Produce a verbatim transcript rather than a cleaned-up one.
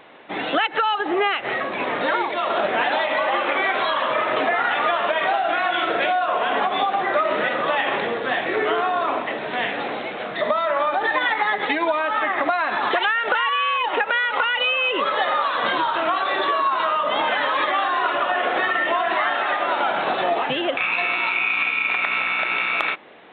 Let go of his neck. No. Come on, Ross. If you want to, come on. Come on, buddy. Come on, buddy. See his